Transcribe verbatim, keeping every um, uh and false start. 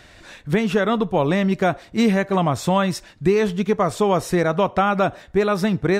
Vem gerando polêmica e reclamações desde que passou a ser adotada pelas empresas